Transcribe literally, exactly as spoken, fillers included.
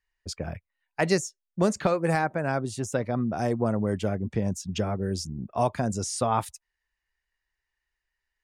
this guy. I just, once COVID happened, I was just like, I'm, I want to wear jogging pants and joggers and all kinds of soft